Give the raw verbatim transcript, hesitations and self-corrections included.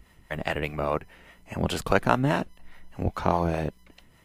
in editing mode. And we'll just click on that, and we'll call it